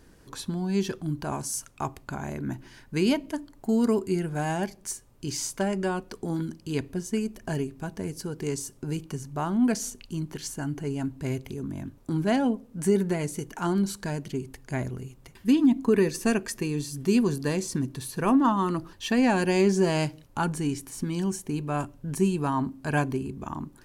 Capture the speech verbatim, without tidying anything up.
Muiža un tās apkaime. Vieta, kuru ir vērts izstaigāt un iepazīt arī pateicoties Vitas Bangas interesantajiem pētījumiem. Un vēl dzirdēsit Annu Skaidrīti Gailīti. Viņa, kur ir sarakstījusi divus desmitus romānu, šajā reizē atzīstas mīlestībā dzīvām radībām.